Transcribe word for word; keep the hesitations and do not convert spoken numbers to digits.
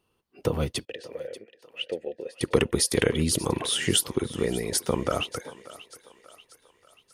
Давайте признаем, что в области борьбы с терроризмом существуют двойные стандарты.